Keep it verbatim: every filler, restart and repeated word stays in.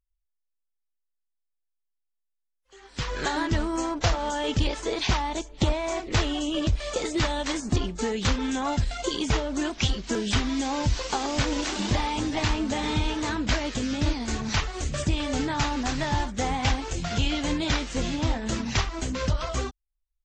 My new boy gets it how to get me. His love is deeper, you know. He's a real keeper, you know. Oh, bang, bang, bang, I'm breaking in. Stealing all my love back, giving it to him.